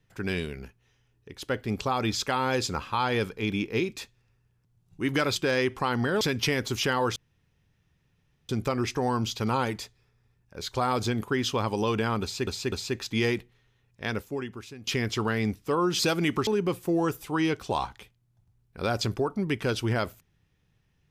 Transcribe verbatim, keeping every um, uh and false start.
Afternoon. Expecting cloudy skies and a high of eighty-eight. We've got to stay primarily a chance of showers and thunderstorms tonight. As clouds increase, we'll have a low down to sixty-eight and a forty percent chance of rain Thursday, seventy percent before three o'clock. Now that's important because we have